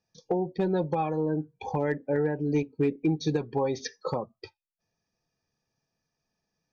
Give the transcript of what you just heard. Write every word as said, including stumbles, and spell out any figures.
Opened a bottle and poured a red liquid into the boy's cup.